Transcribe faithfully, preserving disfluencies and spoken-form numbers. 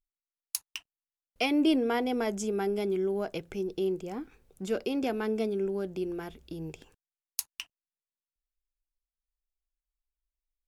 En din mane ma ji mang'eny luwo e piny India? Jo-India mang'eny luwo din mar Hindi.